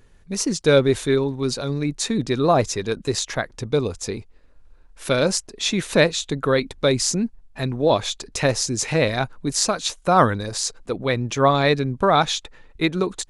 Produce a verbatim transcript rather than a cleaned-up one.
Missus Durbeyfield was only too delighted at this tractability. First, she fetched a great basin and washed Tess's hair with such thoroughness that when dried and brushed, it looked